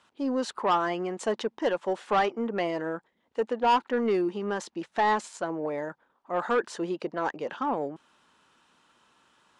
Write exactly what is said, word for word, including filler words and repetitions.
He was crying in such a pitiful, frightened manner that the doctor knew he must be fast somewhere or hurt so he could not get home.